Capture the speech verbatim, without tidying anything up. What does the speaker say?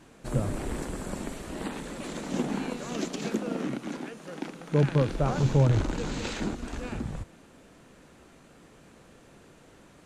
GoPro, stop recording.